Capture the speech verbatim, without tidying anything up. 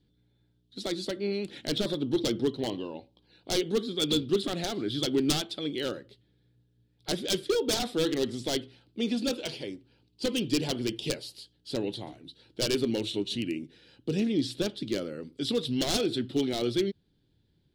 Just like, just like, mm. and shouts out to Brooke, like, Brooke, come on, girl. Like, Brooke's, like, Brooke's not having it. She's like, we're not telling Eric. I, I feel bad for Eric, because it's like, I mean, because nothing, okay, something did happen because they kissed several times. That is emotional cheating. But they haven't even slept together. There's so much mileage they're pulling out of this.